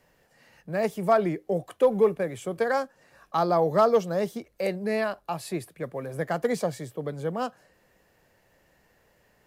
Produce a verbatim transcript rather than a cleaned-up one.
να έχει βάλει οκτώ γκολ περισσότερα, αλλά ο Γάλλος να έχει εννέα assist πιο πολλές. δεκατρία assist στον Μπενζεμά.